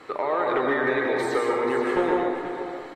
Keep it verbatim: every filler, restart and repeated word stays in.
are at a weird angle, so when you're pulling